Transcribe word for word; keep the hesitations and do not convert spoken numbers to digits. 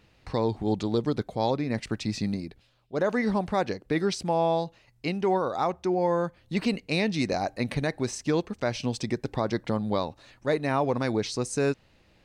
pro who will deliver the quality and expertise you need. Whatever your home project, big or small, indoor or outdoor, you can Angie that and connect with skilled professionals to get the project done well. Right now, one of my wish lists is